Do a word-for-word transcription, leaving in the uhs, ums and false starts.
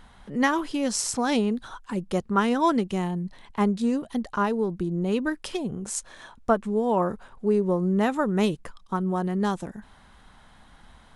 Now he is slain, I get my own again, and you and I will be neighbor kings, but war we will never make on one another."